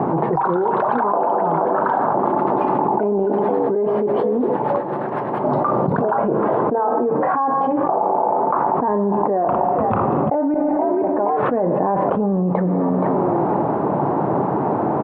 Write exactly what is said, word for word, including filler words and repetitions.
If you look up any recipe, okay, now you cut it, and uh, every, every friends asking me to